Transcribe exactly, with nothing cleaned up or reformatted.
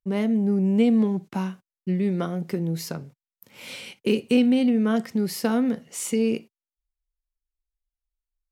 même nous n'aimons pas l'humain que nous sommes. Et aimer l'humain que nous sommes, c'est